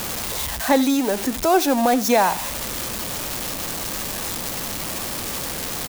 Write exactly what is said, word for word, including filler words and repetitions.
Алина, ты тоже моя.